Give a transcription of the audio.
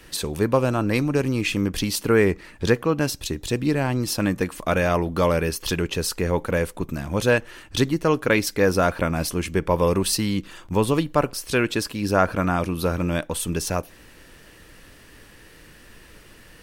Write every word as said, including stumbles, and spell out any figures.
jsou vybavena nejmodernějšími přístroji, řekl dnes při přebírání sanitek v areálu Galerie Středočeského kraje v Kutné Hoře ředitel krajské záchranné služby Pavel Rusý. Vozový park středočeských záchranářů zahrnuje osmdesát